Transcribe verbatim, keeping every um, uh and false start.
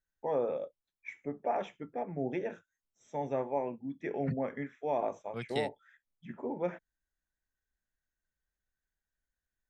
Euh, je peux pas, je peux pas mourir sans avoir goûté au moins une fois à ça, tu Ok. vois. Du coup, ouais,